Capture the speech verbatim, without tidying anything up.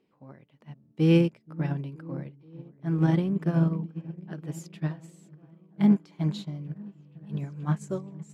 cord, that big grounding cord, and letting go of the stress and tension in your muscles